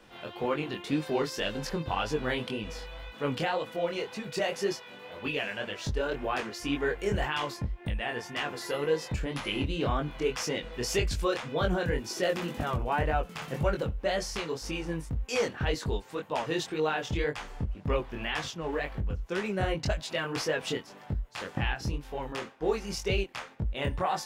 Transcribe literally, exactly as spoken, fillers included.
according to two forty-seven's composite rankings. From California to Texas, we got another stud wide receiver in the house, and that is Navasota's Trendavion Dixon. The six foot, one hundred seventy pound wideout had one of the best single seasons in high school football history last year. He broke the national record with thirty-nine touchdown receptions, surpassing former Boise State and Prospect